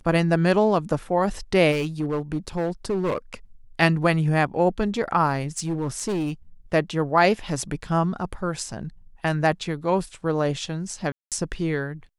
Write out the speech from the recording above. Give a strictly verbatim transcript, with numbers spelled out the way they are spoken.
But in the middle of the fourth day you will be told to look, and when you have opened your eyes, you will see that your wife has become a person, and that your ghost relations have disappeared.